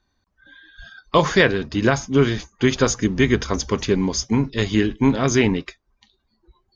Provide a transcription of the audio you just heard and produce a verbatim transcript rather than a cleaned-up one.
Auch Pferde, die Lasten durch, durch das Gebirge transportieren mussten, erhielten Arsenik.